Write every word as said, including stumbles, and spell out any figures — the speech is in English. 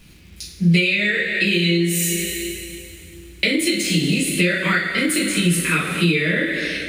there is entities, there are entities out here